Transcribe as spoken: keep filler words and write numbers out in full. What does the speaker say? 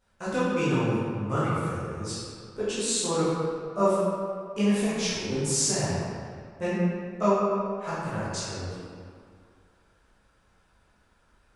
I don't mean only money failures, but just sort of, of ineffectual and sad. And, oh, how can I tell you?